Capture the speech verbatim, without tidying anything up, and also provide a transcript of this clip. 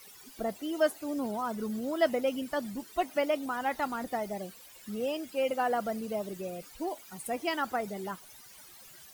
ಪ್ರತಿ ವಸ್ತುನೂ ಅದ್ರ ಮೂಲ ಬೆಲೆಗಿಂತ ದುಪ್ಪಟ್ ಬೆಲೆಗ್ ಮಾರಾಟ ಮಾಡ್ತಾ ಇದ್ದಾರೆ. ಏನ್ ಕೇಡ್ಗಾಲ ಬಂದಿದೆ ಅವ್ರಿಗೆ. ಥೂ, ಅಸಹ್ಯನಪ್ಪ ಇದೆಲ್ಲ.